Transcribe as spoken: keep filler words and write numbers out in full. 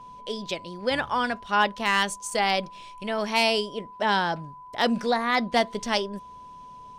agent. He went on a podcast, said, you know, hey, um, I'm glad that the Titans